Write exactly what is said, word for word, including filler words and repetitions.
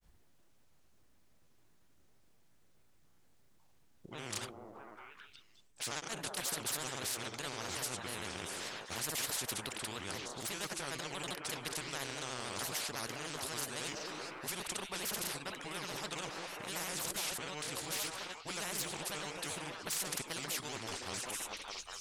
فقط بتحصل بسبب الاستخدام على حسب على حسب شخصية الدكتور يعني. وفي دكاترة عندنا مرة دكتور بتمنع إن أخش بعد منه بخمس دقايق، وفي دكتور ربنا يفتح الباب ويعمل محاضرة، اللي عايز يخش فعلا يخش، واللي عايز يخرج فعلا يخرج، بس ما تتكلمش جوه المحاضرة.